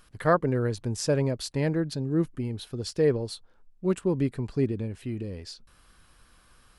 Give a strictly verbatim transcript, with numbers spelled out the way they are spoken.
The carpenter has been setting up standards and roof beams for the stables, which will be completed in a few days.